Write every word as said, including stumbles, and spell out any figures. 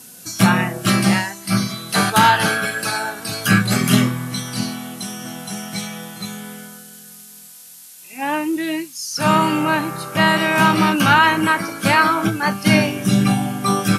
Finally at the bottom of the list. And it's so much better on my mind not to count my days.